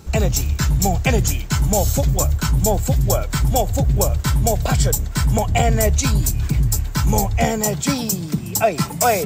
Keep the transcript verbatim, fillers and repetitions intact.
Energy, more energy, more footwork, more footwork, more footwork, more passion, more energy, more energy. Oi, oi,